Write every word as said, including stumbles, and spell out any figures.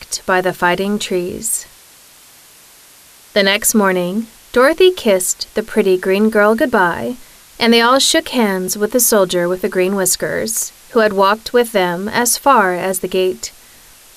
tucked by the fighting trees. The next morning, Dorothy kissed the pretty green girl goodbye, and they all shook hands with the soldier with the green whiskers, who had walked with them as far as the gate.